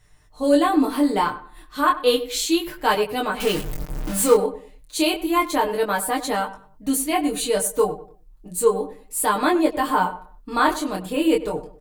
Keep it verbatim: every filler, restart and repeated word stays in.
होला महल्ला हा एक शीख कार्यक्रम आहे जो चेत या चांद्रमासाच्या दुसऱ्या दिवशी असतो, जो सामान्यतः मार्चमध्ये येतो.